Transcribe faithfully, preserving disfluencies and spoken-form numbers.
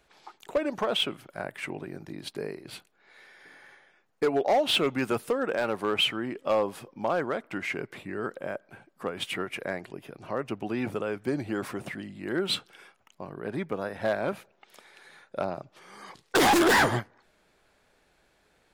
Quite impressive, actually, in these days. It will also be the third anniversary of my rectorship here at Christ Church Anglican. Hard to believe that I've been here for three years already, but I have. Uh,